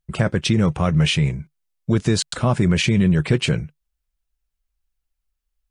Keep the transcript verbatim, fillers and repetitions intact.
Cappuccino pod machine. With this coffee machine in your kitchen,